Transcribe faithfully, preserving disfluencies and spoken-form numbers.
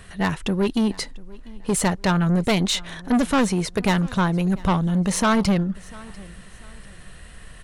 After we eat. He sat down on the bench, and the Fuzzies began climbing upon and beside him.